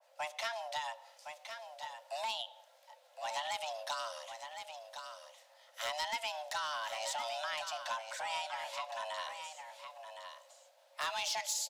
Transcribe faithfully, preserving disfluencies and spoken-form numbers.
We've come to, we've come to meet with the living God, with the living God. And the living God is Almighty God, creator of heaven and earth. And we should